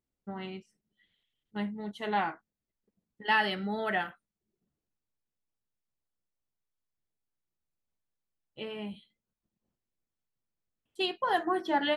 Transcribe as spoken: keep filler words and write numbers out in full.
no es, no es mucha la, la demora. Eh, sí, podemos echarle